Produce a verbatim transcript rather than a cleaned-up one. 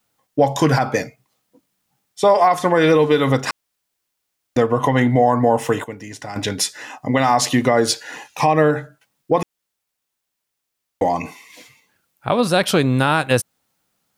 what could have been. So after a little bit of a tangent, they're becoming more and more frequent, these tangents. I'm going to ask you guys, Connor, what did you go on? I was actually not as